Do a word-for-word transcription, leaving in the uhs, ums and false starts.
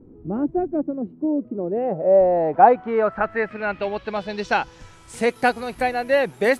まさかその飛行機のね、えー、外形を撮影するなんて思ってませんでした。せっかくの機会なんでベスト